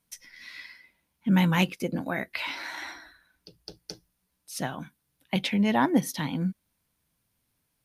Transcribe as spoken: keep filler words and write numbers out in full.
and my mic didn't work. So I turned it on this time.